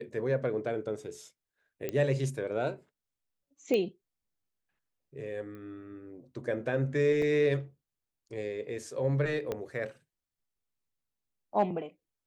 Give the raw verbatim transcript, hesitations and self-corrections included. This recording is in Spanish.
Te voy a preguntar entonces, eh, ya elegiste, ¿verdad? Sí. Em, ¿tu cantante eh, es hombre o mujer? Hombre.